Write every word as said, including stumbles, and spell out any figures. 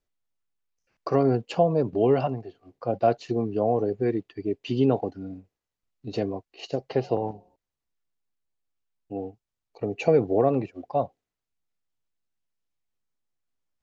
그러면 처음에 뭘 하는 게 좋을까? 나 지금 영어 레벨이 되게 비기너거든. 이제 막 시작해서, 뭐, 그러면 처음에 뭘 하는 게 좋을까?